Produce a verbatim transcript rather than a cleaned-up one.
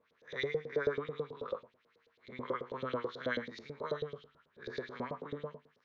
El límite del único indicado, y corresponde a los años veinticinco años del sexo masculino